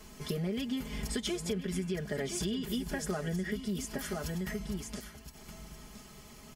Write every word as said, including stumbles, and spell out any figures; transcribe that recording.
хоккейной лиги с участием президента России и прославленных хоккеистов.